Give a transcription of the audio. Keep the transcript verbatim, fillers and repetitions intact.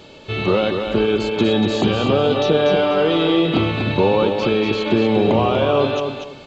Breakfast in cemetery, boy tasting wild.